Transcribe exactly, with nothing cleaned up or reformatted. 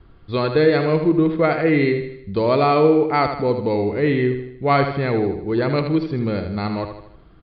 zɔ ɖe yameŋuɖoƒea eye dɔwɔlawo akpɔ gbɔwò eye woafia wò wò yameŋu si me nànɔ